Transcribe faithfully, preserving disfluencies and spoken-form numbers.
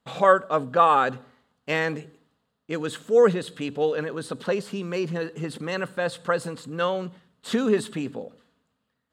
heart of God, and it was for his people, and it was the place he made his manifest presence known to his people.